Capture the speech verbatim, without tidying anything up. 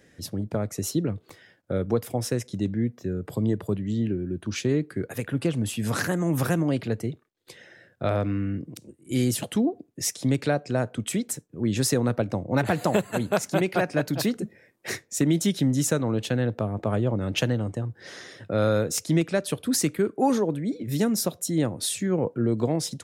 Ils sont hyper accessibles. Euh, boîte française qui débute, euh, premier produit, le, le toucher, que, avec lequel je me suis vraiment, vraiment éclaté. Euh, et surtout, ce qui m'éclate là tout de suite, oui, je sais, on n'a pas le temps, on n'a pas le temps, oui, ce qui m'éclate là tout de suite, c'est Mitty qui me dit ça dans le channel par, par ailleurs, on a un channel interne. Euh, ce qui m'éclate surtout, c'est qu'aujourd'hui vient de sortir sur le grand site